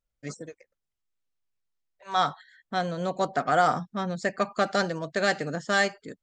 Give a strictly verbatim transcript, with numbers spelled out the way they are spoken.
りするけど。まあ、あの、残ったから、あの、せっかく買ったんで持って帰ってくださいって言っ